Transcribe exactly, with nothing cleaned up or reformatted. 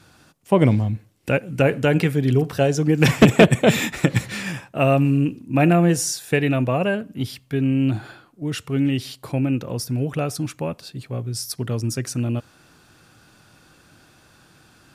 vorgenommen haben. Da, da, danke für die Lobpreisungen. ähm, mein Name ist Ferdinand Bader. Ich bin ursprünglich kommend aus dem Hochleistungssport. Ich war bis zweitausendsechs in einer